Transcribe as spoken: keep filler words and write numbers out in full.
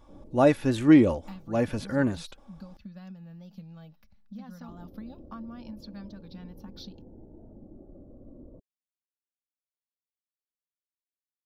Life is real. Life is earnest. Go through them and then they can like yeah, figure so it all out for you. On my Instagram, Togajen, it's actually